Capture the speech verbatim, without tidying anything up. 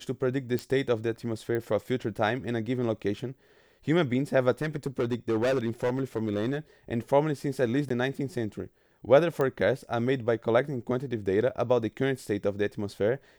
to predict the state of the atmosphere for a future time in a given location, human beings have attempted to predict the weather informally for millennia and formally since at least the nineteenth century. Weather forecasts are made by collecting quantitative data about the current state of the atmosphere